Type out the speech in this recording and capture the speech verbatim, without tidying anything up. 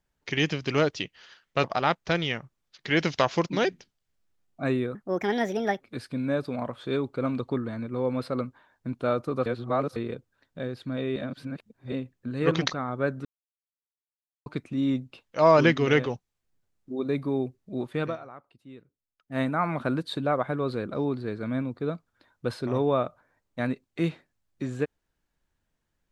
كرييتيف دلوقتي بقى العاب تانية في كرييتيف بتاع فورتنايت. ايوه، وكمان نازلين لايك. سكنات وما اعرفش ايه والكلام ده كله، يعني اللي هو مثلا انت تقدر تشبع زي آه، اسمها ايه آه، اسمها ايه اللي هي روكيت. المكعبات دي، روكيت ليج اه ليجو وال... ليجو. وليجو، وفيها بقى العاب كتير. يعني نعم، ما خلتش اللعبه حلوه زي الاول زي زمان وكده، بس اللي اه هو يعني ايه، ازاي